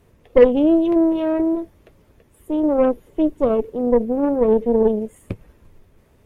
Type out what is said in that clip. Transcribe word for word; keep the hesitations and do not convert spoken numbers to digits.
The reunion scene was featured in the Blu-ray release.